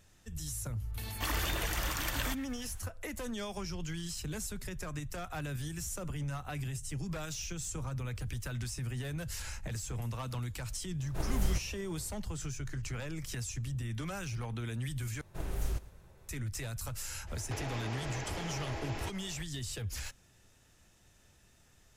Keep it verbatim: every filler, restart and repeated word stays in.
dix. Une ministre est à Niort aujourd'hui. La secrétaire d'État à la ville, Sabrina Agresti-Roubache, sera dans la capitale de Sévrienne. Elle se rendra dans le quartier du Clos-Boucher, au centre socioculturel qui a subi des dommages lors de la nuit de violence. Le théâtre, c'était dans la nuit du trente juin au premier juillet.